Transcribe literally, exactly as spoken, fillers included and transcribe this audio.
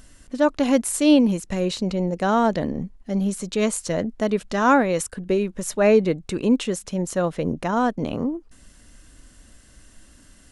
The doctor had seen his patient in the garden, and he suggested that if Darius could be persuaded to interest himself in gardening,